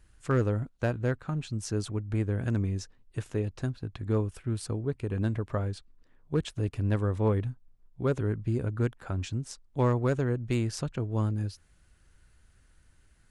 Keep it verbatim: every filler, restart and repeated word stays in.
Further, that their consciences would be their enemies if they attempted to go through so wicked an enterprise, which they can never avoid, whether it be a good conscience, or whether it be such a one as